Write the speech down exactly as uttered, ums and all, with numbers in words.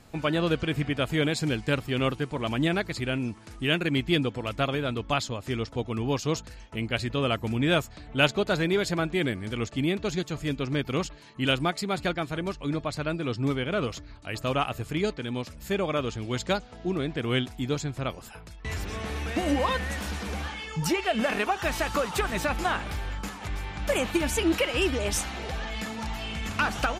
acompañado de precipitaciones en el tercio norte por la mañana, que se irán, irán remitiendo por la tarde, dando paso a cielos poco nubosos en casi toda la comunidad. Las cotas de nieve se mantienen entre los quinientos y ochocientos metros y las máximas que alcanzaremos hoy no pasarán de los nueve grados. A esta hora hace frío, tenemos cero grados en Huesca, uno en Teruel y dos en Zaragoza. ¿What? Llegan las rebajas a Colchones Aznar. ¡Precios increíbles! Hasta un